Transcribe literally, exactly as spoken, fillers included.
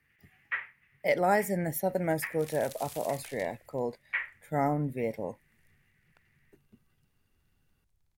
It lies in the southernmost quarter of Upper Austria, called Traunviertel.